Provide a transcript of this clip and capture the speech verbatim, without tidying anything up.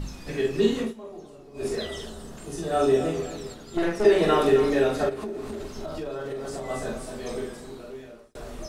Är det ny information som publiceras? Det finns ingen anledning. Egentligen ingen anledning mer än tradition att göra det på samma sätt som vi har blivit skolade att göra.